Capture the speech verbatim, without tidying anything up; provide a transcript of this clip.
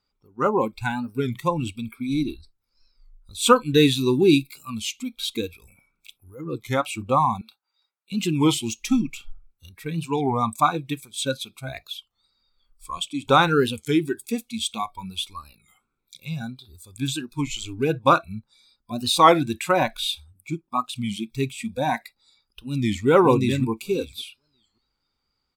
the railroad town of Rincon has been created. On certain days of the week, on a strict schedule, railroad caps are donned, engine whistles toot, and trains roll around five different sets of tracks. Frosty's Diner is a favorite fifties stop on this line, and if a visitor pushes a red button by the side of the tracks, jukebox music takes you back to when these railroad men were kids.